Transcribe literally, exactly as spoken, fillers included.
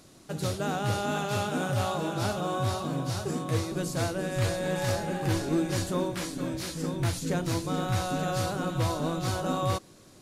ای به سر کوی تو مسکن و مبا مرا